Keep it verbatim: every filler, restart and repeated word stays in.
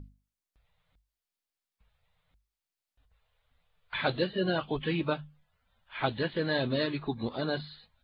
حدثنا قتيبة حدثنا مالك بن أنس